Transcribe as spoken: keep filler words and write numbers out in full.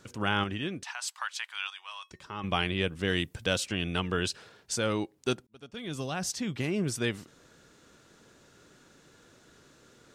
fifth round. He didn't test particularly well at the combine. He had very pedestrian numbers. So, the, but the thing is, the last two games, they've